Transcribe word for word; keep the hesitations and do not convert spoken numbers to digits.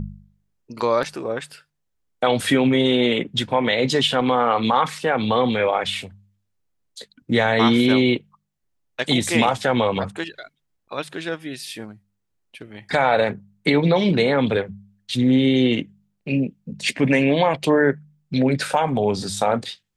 Gosto, gosto. É um filme de comédia, chama Máfia Mama, eu acho. E Máfia. aí, É com isso, quem? Máfia Acho Mama. que eu já, acho que eu já vi esse filme. Deixa eu ver. Cara, eu não lembro de, hum, tipo, nenhum ator muito famoso, sabe?